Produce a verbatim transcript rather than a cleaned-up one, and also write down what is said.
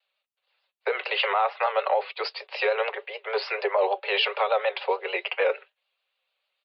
Sämtliche Maßnahmen auf justiziellem Gebiet müssen dem Europäischen Parlament vorgelegt werden.